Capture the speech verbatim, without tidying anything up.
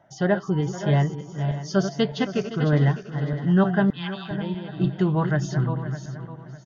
La asesora judicial sospecha que Cruella no cambiaría y tuvo razón.